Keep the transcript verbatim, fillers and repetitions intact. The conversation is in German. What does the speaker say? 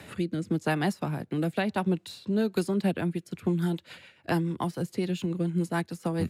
zufrieden ist mit seinem Essverhalten oder vielleicht auch mit ne, Gesundheit irgendwie zu tun hat, ähm, aus ästhetischen Gründen sagt, sorry,